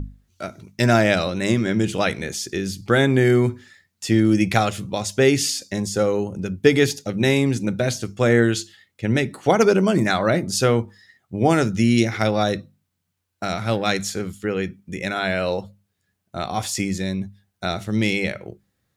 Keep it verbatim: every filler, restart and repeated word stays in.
uh, N I L, name, image, likeness, is brand new to the college football space. And so the biggest of names and the best of players can make quite a bit of money now, right? So one of the highlight uh, highlights of really the N I L uh, offseason uh, for me